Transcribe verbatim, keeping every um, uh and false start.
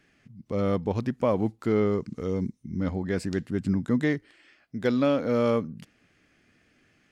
ਬਹੁਤ ਹੀ ਭਾਵੁਕ ਮੈਂ ਹੋ ਗਿਆ ਸੀ ਵਿੱਚ ਵਿੱਚ ਨੂੰ, ਕਿਉਂਕਿ ਗੱਲਾਂ